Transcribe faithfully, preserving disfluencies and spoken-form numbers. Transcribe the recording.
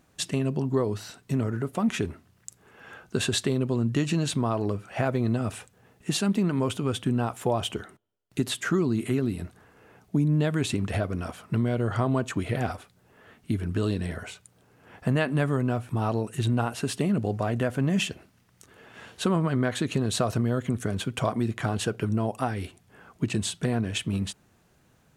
sustainable growth in order to function. The sustainable indigenous model of having enough is something that most of us do not foster. It's truly alien. We never seem to have enough, no matter how much we have, even billionaires. And that never enough model is not sustainable by definition. Some of my Mexican and South American friends have taught me the concept of no hay, which in Spanish means